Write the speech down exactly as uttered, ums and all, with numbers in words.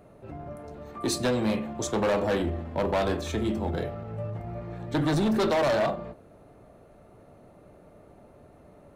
इस जंग में उसका बड़ा भाई और वालिद शहीद हो गए। जब यजीद का दौर आया